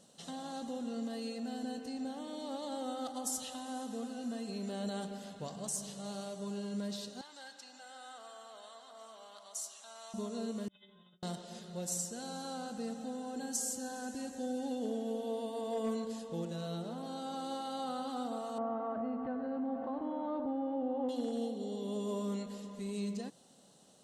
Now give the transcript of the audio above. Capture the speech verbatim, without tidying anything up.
أصحاب الميمنة ما أصحاب الميمنة وأصحاب المشأمة ما أصحاب المشأمة والسابقون السابقون أولئك المقربون في جنة